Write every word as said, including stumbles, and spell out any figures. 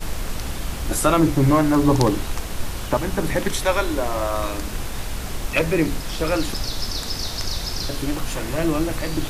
بس انا مش من النوع الناس ده خالص. طب انت بتحب تشتغل آه، تحب ريم- تشتغل في بيتك شغال، ولا تحب